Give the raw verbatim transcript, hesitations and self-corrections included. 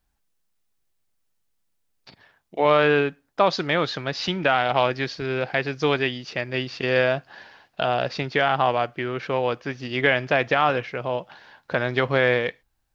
我倒是没有什么新的爱好，就是还是做着以前的一些呃兴趣爱好吧。比如说我自己一个人在家的时候，可能就会